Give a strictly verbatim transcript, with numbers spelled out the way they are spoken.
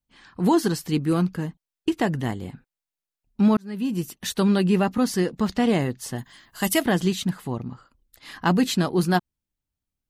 возраст ребенка и так далее. Можно видеть, что многие вопросы повторяются, хотя в различных формах. Обычно, узнав